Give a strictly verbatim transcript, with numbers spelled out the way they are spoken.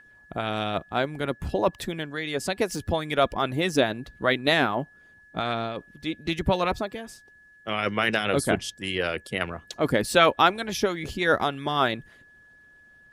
Uh, I'm going to pull up TuneIn Radio. Suncast is pulling it up on his end right now. Uh, did, did you pull it up, Suncast? Oh, I might not have okay. switched the uh, camera. Okay, so I'm going to show you here on mine.